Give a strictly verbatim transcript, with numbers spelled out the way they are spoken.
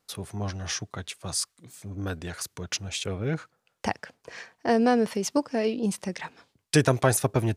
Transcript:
Słów można szukać was w mediach społecznościowych. Tak. E, Mamy Facebooka i Instagrama. Czyli tam państwa pewnie